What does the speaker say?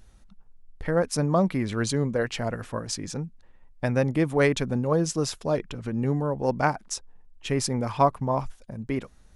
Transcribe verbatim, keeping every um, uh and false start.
Parrots and monkeys resume their chatter for a season, and then give way to the noiseless flight of innumerable bats, chasing the hawk moth and beetle.